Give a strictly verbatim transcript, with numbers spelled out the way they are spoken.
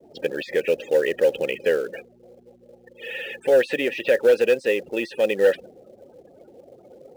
It's been rescheduled for April twenty-third. For City of Chetek residents, a police funding re-